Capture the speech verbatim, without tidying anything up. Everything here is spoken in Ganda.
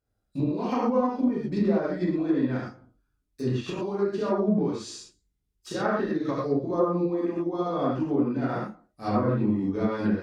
mu mwaka gwa nkumi bbiri abiri mu ena ekitongole kya Ubos kyategeka okubala omuwendo gw'abantu bonna abali mu Uganda.